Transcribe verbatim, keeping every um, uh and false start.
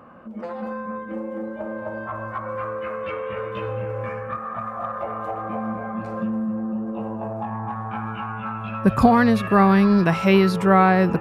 The corn is growing, the hay is dry, the